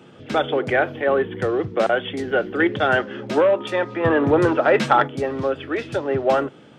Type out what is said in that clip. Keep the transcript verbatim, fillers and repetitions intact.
Special guest, Haley Skarupa. She's a three-time world champion in women's ice hockey and most recently won